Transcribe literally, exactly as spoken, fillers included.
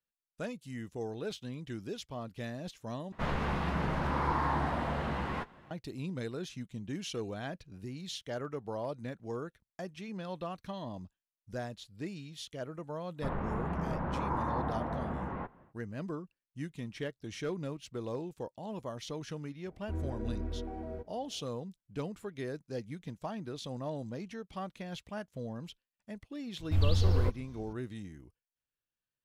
Thank you for listening to this podcast from... like to email us, you can do so at the Scattered Abroad Network at gmail dot com. That's the Scattered Abroad Network at gmail dot com. Remember, you can check the show notes below for all of our social media platform links. Also, don't forget that you can find us on all major podcast platforms, and please leave us a rating or review.